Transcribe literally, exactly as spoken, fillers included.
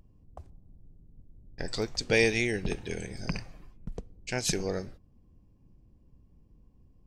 I clicked the bed here and didn't do anything. I'm trying to see what I'm...